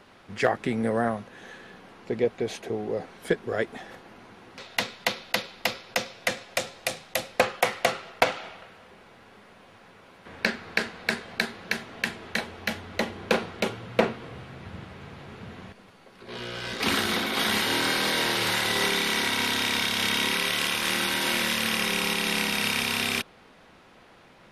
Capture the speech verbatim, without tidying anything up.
jockeying around to get this to uh, fit right.